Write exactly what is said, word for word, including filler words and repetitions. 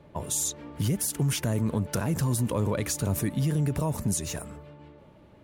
aus. Jetzt umsteigen und dreitausend Euro extra für Ihren Gebrauchten sichern.